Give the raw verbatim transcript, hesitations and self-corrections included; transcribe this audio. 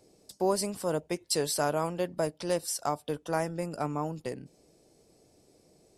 Posing for a picture surrounded by cliffs after climbing a mountain.